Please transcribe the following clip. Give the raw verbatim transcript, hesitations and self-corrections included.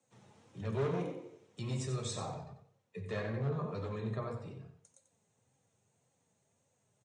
I lavori iniziano il sabato e terminano la domenica mattina.